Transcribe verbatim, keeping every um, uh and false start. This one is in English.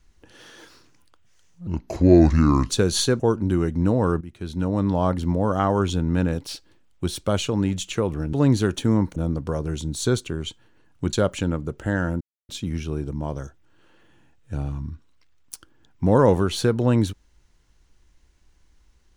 A quote here. It says, important to ignore because no one logs more hours and minutes with special needs children. Siblings are too important than the brothers and sisters, with the exception of the parents, usually the mother. Um, moreover, siblings